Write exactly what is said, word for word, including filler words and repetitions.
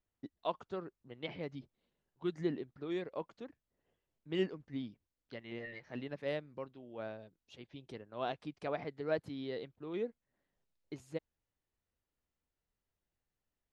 اكتر من الناحيه دي، جود للامبلوير اكتر من الامبلوي. يعني خلينا فاهم برضو، آه، شايفين كده ان هو اكيد كواحد دلوقتي امبلوير، ازاي